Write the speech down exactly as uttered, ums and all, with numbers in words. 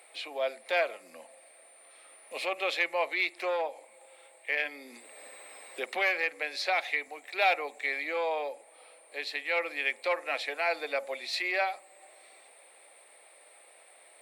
subalterno. Nosotros hemos visto, en, después del mensaje muy claro que dio el señor director nacional de la policía,